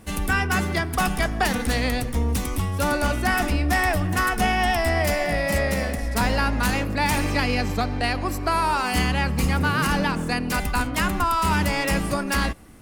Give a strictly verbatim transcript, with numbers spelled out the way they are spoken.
No hay más tiempo que perder, solo se vive una vez. Soy la mala influencia y eso te gustó. Eres niña mala, se nota mi amor, eres una...